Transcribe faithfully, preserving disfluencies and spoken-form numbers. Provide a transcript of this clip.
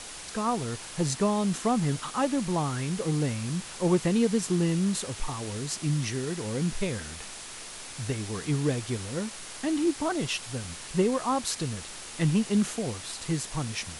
scholar has gone from him, either blind or lame, or with any of his limbs or powers injured or impaired. They were irregular, and he punished them. They were obstinate, and he enforced his punishment.